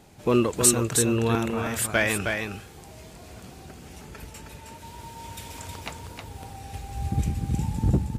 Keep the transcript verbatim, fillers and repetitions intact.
Pondok Pesantren Nuara F K N.